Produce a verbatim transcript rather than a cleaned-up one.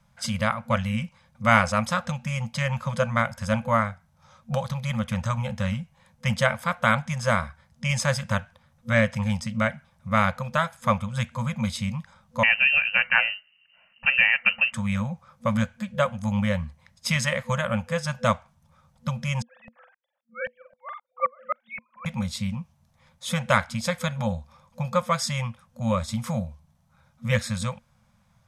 chỉ đạo quản lý và giám sát thông tin trên không gian mạng thời gian qua, Bộ Thông tin và Truyền thông nhận thấy tình trạng phát tán tin giả, tin sai sự thật về tình hình dịch bệnh và công tác phòng chống dịch cô vít mười chín có chủ yếu vào việc kích động vùng miền, chia rẽ khối đại đoàn kết dân tộc, tung tin cô vít mười chín, xuyên tạc chính sách phân bổ, cung cấp vaccine của chính phủ, việc sử dụng